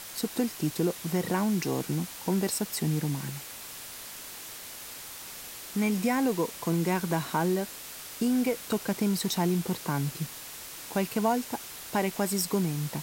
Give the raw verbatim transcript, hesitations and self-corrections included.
sotto il titolo Verrà un giorno, conversazioni romane. Nel dialogo con Gerda Haller, Inge tocca temi sociali importanti. Qualche volta pare quasi sgomenta,